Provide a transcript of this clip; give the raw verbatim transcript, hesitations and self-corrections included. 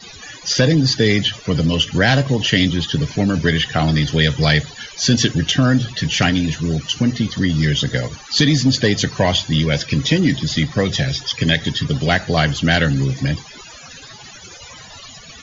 setting the stage for the most radical changes to the former British colony's way of life since it returned to Chinese rule twenty-three years ago. Cities and states across the U S continued to see protests connected to the Black Lives Matter movement,